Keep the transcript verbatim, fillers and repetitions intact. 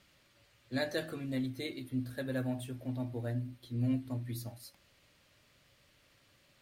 L'intercommunalité est une très belle aventure contemporaine qui monte en puissance.